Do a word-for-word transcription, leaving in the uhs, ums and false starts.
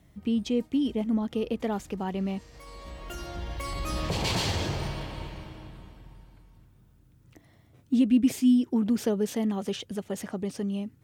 BJP रहनुमा के एतराज़ के बारे में। ये बीबीसी उर्दू सर्विस है। नाज़िश ज़फ़र से खबरें सुनिए।